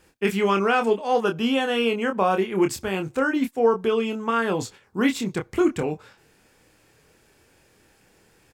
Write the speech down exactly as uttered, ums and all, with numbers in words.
If you unraveled all the D N A in your body, it would span thirty-four billion miles, reaching to Pluto